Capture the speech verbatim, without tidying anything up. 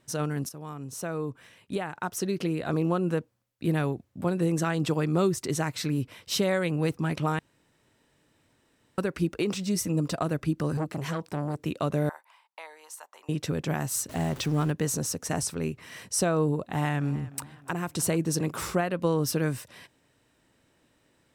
owner and so on. So yeah, absolutely. I mean, one of the, you know, one of the things I enjoy most is actually sharing with my clients, other people, introducing them to other people who can help them with the other areas that they need to address uh, to run a business successfully. So, um, and I have to say, there's an incredible sort of